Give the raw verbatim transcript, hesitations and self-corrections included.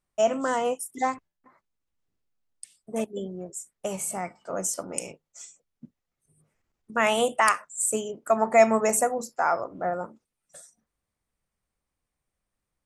Ser maestra de niños. Exacto, eso me... Maeta, sí, como que me hubiese gustado, ¿verdad?